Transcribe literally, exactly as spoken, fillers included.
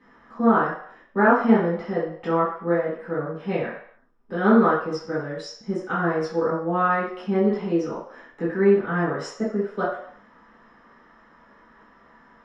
Clive, Ralph Hammond, had dark red curling hair, but unlike his brother's, his eyes were a wide, candid hazel, the green iris thickly flecked.